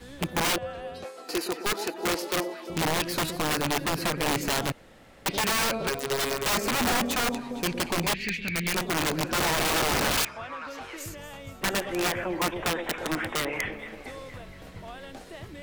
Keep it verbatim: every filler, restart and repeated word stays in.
proceso por secuestro y nexos con la delincuencia organizada. Quiero agradecer mucho el que converse esta mañana con el auditorio. Buenos días, un gusto estar con ustedes.